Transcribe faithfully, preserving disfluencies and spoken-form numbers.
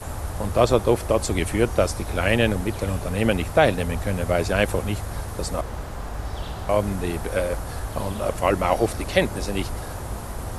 Und das hat oft dazu geführt, dass die kleinen und mittleren Unternehmen nicht teilnehmen können, weil sie einfach nicht das haben, die, äh, und vor allem auch oft die Kenntnisse nicht.